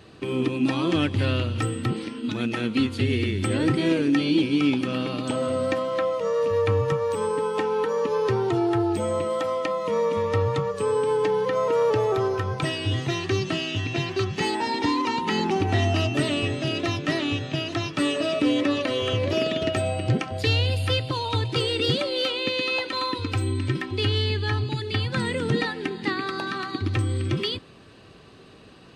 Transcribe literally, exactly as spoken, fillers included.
మాట మనవి చేయగనీవా